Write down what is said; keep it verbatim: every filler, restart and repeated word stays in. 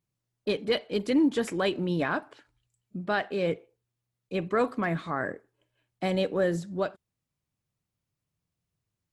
it di- it didn't just light me up, but it it broke my heart. And it was what